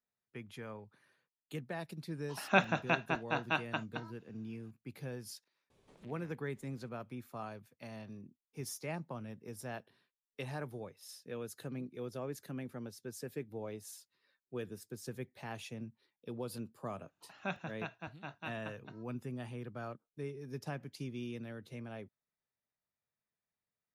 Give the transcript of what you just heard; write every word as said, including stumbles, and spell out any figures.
Big Joe, get back into this and build the world again and build it anew. Because one of the great things about B five and his stamp on it is that it had a voice. It was coming, it was always coming from a specific voice with a specific passion. It wasn't product, right? uh, one thing I hate about the the type of T V and entertainment I